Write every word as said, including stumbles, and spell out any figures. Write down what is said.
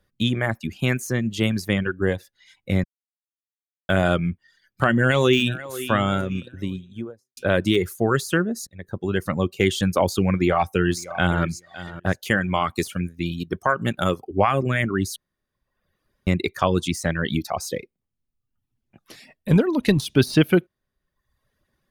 E. Matthew Hansen, James Vandergriff, and um, primarily, primarily from the U S Uh, D A Forest Service in a couple of different locations. Also, one of the authors, the authors um, um, uh, Karen Mock, is from the Department of Wildland Research and Ecology Center at Utah State. And they're looking specific